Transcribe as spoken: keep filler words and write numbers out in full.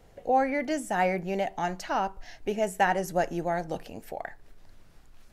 or your desired unit on top because that is what you are looking for.